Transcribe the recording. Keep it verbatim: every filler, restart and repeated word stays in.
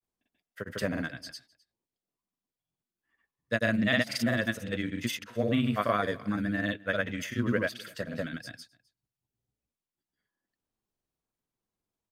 for ten minutes. Then the next minute, I do just twenty-five on the minute, but I do two reps for ten minutes.